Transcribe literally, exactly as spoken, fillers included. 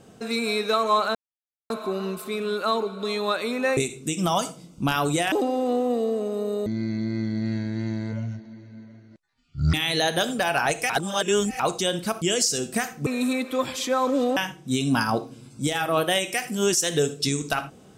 Tiếng nói, màu da. Ngài là đấng đã rải các ảnh hoa đương tạo trên khắp giới sự khác biệt diện mạo, và rồi đây các ngươi sẽ được triệu tập.